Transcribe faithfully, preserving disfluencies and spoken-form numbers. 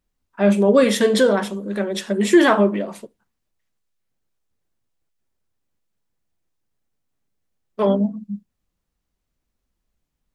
还有什么卫生证啊什么的，感觉程序上会比较复杂。哦